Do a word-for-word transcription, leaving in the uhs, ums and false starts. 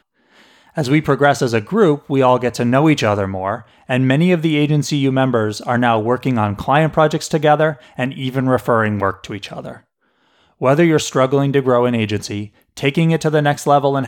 As we progress as a group, we all get to know each other more, and many of the Agency U members are now working on client projects together and even referring work to each other. Whether you're struggling to grow an agency, taking it to the next level, and